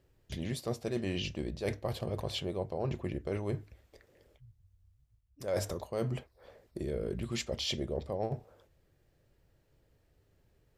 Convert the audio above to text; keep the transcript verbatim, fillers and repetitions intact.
Je l'ai juste installé, mais je devais direct partir en vacances chez mes grands-parents, du coup j'ai pas joué. Ah, c'était incroyable. Et euh, du coup je suis parti chez mes grands-parents.